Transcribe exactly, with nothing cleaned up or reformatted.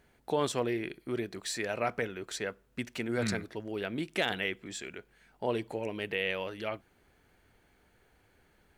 konsoliyrityksiä, räpellyksiä pitkin yhdeksänkymmentäluvun ja mikään ei pysynyt. Oli kolme D ja